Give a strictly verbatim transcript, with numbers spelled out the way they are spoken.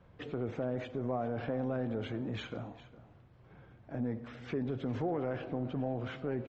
de vijfde waren geen leiders in Israël. En ik vind het een voorrecht om te mogen spreken